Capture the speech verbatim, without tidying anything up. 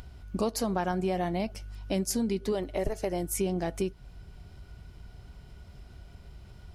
Gotzon Barandiaranek entzun dituen erreferentziengatik.